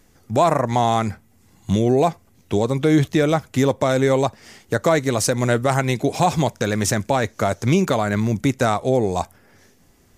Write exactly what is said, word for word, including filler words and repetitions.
Varmaan mulla, tuotantoyhtiöllä, kilpailijoilla ja kaikilla semmoinen vähän niin kuin hahmottelemisen paikka, että minkälainen mun pitää olla